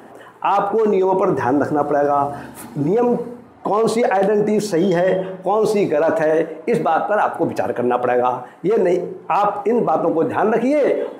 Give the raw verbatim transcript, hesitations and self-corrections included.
आपको नियमों पर ध्यान रखना पड़ेगा। नियम कौन सी आइडेंटिटी सही है, कौन सी गलत है, इस बात पर आपको विचार करना पड़ेगा। ये नहीं, आप इन बातों को ध्यान रखिए